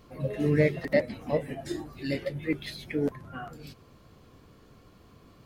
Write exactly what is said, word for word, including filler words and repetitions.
included the death of Lethbridge Stewart.